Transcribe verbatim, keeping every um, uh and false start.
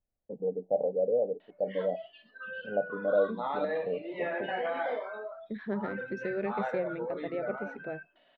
pues lo desarrollaré a ver qué tal me va en la primera audición por, por Zoom. Estoy seguro que sí, me encantaría participar.